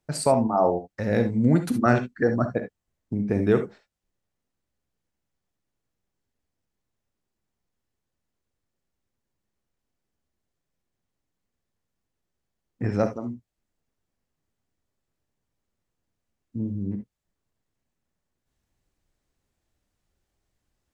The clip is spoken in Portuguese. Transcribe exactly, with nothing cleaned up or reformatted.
é só mal, é muito mais do que é mais, entendeu? Exatamente. Uhum.